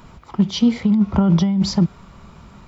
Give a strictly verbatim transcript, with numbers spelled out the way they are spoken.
включи фильм про джеймса